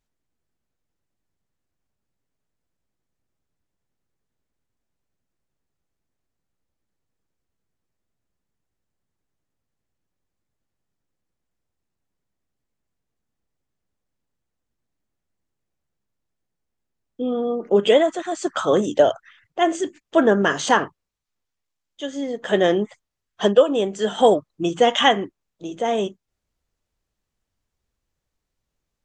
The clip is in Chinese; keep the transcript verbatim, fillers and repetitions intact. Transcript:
嗯，我觉得这个是可以的，但是不能马上，就是可能很多年之后，你再看，你再